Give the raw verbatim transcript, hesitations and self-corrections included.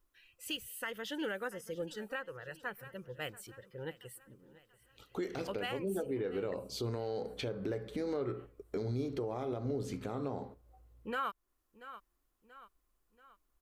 Sì, stai facendo una cosa e sei concentrato, ma in realtà nel frattempo pensi, perché non è che... Qui, o aspetta, fammi pensi capire oppure... però, sono, cioè Black Humor unito alla musica, no? No, no, no, no.